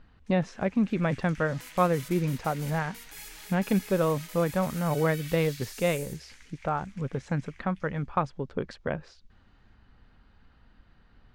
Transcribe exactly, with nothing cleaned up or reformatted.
Yes, I can keep my temper. Father's beating taught me that. And I can fiddle, though I don't know where the Bay of Biscay is, he thought, with a sense of comfort impossible to express.